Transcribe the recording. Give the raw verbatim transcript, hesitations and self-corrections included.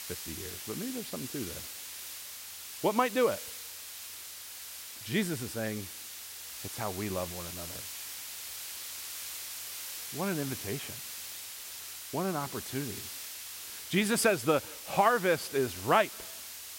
fifty years, but maybe there's something to that. What might do it? Jesus is saying, it's how we love one another. What an invitation. What an opportunity. Jesus says the harvest is ripe.